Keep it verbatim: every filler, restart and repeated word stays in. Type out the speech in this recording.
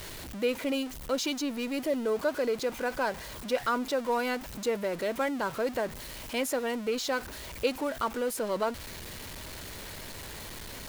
देखणी अशी जी विविध लोककलेचे प्रकार जे आमच्या गोंयांत जे वेगळेपण दाखयतात हें सगळें देशाक एकूण आपलो सहभाग